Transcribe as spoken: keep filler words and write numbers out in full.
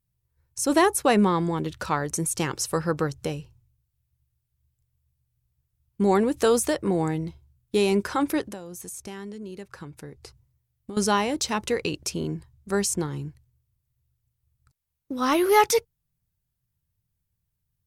So that's why Mom wanted cards and stamps for her birthday. Mourn with those that mourn, yea, and comfort those that stand in need of comfort. Mosiah chapter eighteen, verse nine. Why do we have to